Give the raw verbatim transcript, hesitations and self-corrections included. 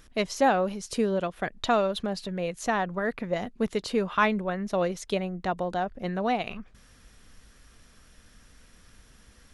If so, his two little front toes must have made sad work of it, with the two hind ones always getting doubled up in the way.